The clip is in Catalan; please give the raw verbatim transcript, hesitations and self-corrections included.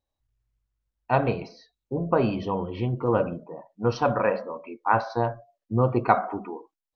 A més, un país on la gent que l'habita no sap res del que hi passa no té cap futur.